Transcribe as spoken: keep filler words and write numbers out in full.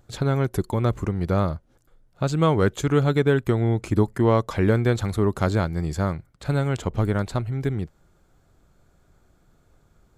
찬양을 듣거나 부릅니다. 하지만 외출을 하게 될 경우 기독교와 관련된 장소로 가지 않는 이상 찬양을 접하기란 참 힘듭니다.